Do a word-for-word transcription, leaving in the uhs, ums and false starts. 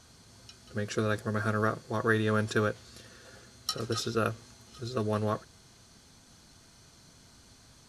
to make sure that I can run my one hundred watt radio into it. So this is a this is a one watt.